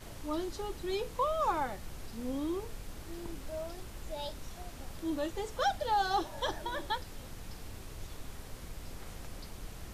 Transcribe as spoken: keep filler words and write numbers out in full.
One, two, three, four. Um, dois, três, um, dois, três, quatro.